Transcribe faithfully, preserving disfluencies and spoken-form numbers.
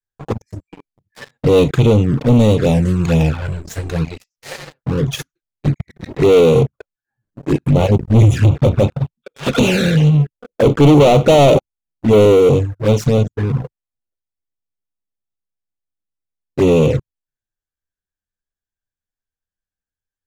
예, 그런 은혜가 아닌가 하는 생각이, 뭐, 주- 예, 많이 듭니다. 어, 그리고 아까, 예, 말씀하신, 예,